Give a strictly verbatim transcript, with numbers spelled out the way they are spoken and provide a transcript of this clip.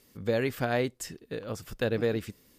verified, also von dieser Verifizierung